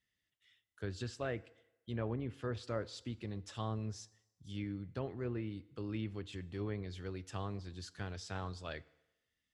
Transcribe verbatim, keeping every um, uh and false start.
Because just like, you know, when you first start speaking in tongues, you don't really believe what you're doing is really tongues. It just kind of sounds like